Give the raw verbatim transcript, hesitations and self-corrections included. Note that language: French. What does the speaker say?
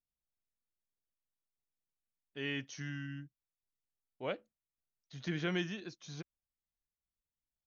Et tu... Ouais? Tu t'es jamais dit... Tu sais...